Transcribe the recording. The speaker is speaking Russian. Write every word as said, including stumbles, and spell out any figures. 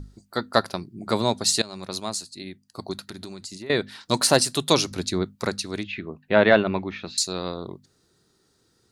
как, как там, говно по стенам размазать и какую-то придумать идею. Но, кстати, тут тоже против, противоречиво. Я реально могу сейчас... Э,